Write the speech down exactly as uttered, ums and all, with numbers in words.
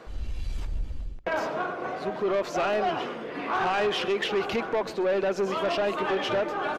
Sukurov sein Thai-Kickbox-Duell, das er sich wahrscheinlich gewünscht hat.